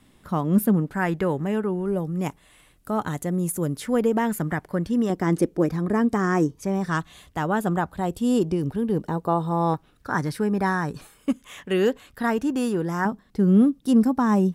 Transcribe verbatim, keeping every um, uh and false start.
ของสมุนไพรโดไม่รู้ล้มเนี่ยก็อาจจะมีส่วนช่วยได้บ้างสำหรับคนที่มีอาการเจ็บป่วยทางร่างกายใช่ไหมคะแต่ว่าสำหรับใครที่ดื่มเครื่องดื่มแอลกอฮอล์ก็อาจจะช่วยไม่ได้ หรือใครที่ดีอยู่แล้วถึงกินเข้าไป